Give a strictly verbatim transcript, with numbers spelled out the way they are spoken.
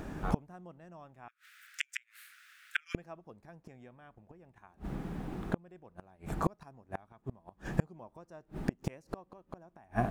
ผมทานหมดแน่นอนครับรู้ไหมครับว่าผลข้างเคียงเยอะมากผมก็ยังทานก็ไม่ได้บ่นอะไรก็ทานหมดแล้วครับคุณหมอแล้วคุณหมอก็จะปิดเคสก็ก็ก็แล้วแต่ฮะ